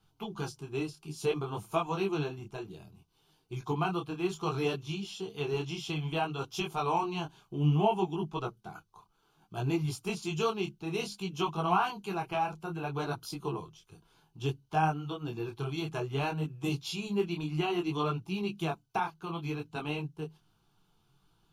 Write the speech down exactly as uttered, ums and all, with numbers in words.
Tukas tedeschi sembrano favorevoli agli italiani. Il comando tedesco reagisce e reagisce inviando a Cefalonia un nuovo gruppo d'attacco. Ma negli stessi giorni i tedeschi giocano anche la carta della guerra psicologica, gettando nelle retrovie italiane decine di migliaia di volantini che attaccano direttamente